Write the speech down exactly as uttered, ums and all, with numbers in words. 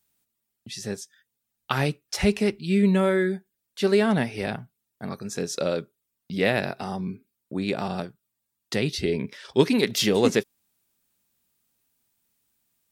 She says, I take it you know Juliana here? And Lachlan says, uh, yeah, um, we are dating. Looking at Jill as if